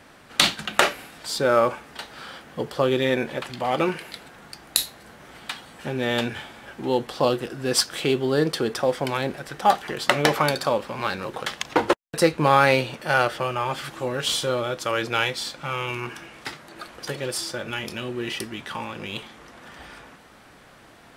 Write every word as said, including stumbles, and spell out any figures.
So we'll plug it in at the bottom, and then we'll plug this cable into a telephone line at the top here. So I'm going to go find a telephone line real quick. I take my uh, phone off, of course, so that's always nice. Um, I think it's at night, nobody should be calling me.